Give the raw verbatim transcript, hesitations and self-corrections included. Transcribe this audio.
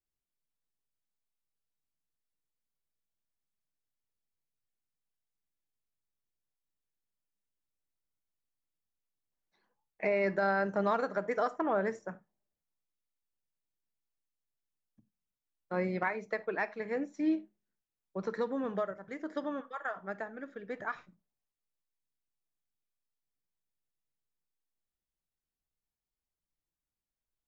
ايه ده؟ انت النهارده اتغديت اصلا ولا لسه؟ طيب عايز تاكل اكل هيلسي وتطلبه من بره؟ طب ليه تطلبه من بره؟ ما تعمله في البيت احلى.